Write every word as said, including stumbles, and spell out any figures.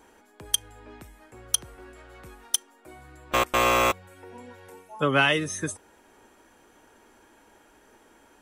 तो गाइस